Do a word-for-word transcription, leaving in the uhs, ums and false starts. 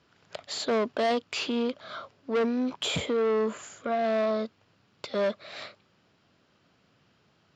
So Becky went to Fred uh,